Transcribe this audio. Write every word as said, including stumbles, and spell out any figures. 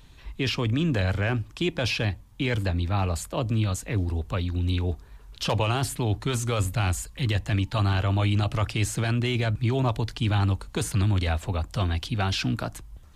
És hogy mindenre képes-e érdemi választ adni az Európai Unió. Csaba László közgazdász, egyetemi tanár a mai napra kész vendége. Jó napot kívánok, köszönöm, hogy elfogadta a meghívásunkat.